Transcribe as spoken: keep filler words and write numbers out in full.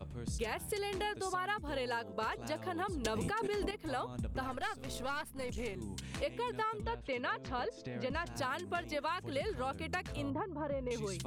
Gas cylinder दोबारा भरेलाक बाद जखन हम नवका बिल देखलहुँ तऽ हमरा विश्वास नहि भेल। एकर दाम तऽ तेना छल जेना चान पर जेबाक लेल रॉकेटक ईंधन भरेने होइ।